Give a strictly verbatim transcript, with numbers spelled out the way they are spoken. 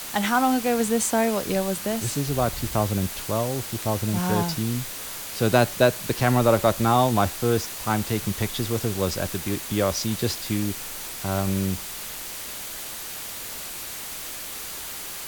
And how long ago was this? Sorry, what year was this? This is about two thousand twelve, two thousand thirteen. Wow. So that, that the camera that I've got now, my first time taking pictures with it was at the B R C, just to um,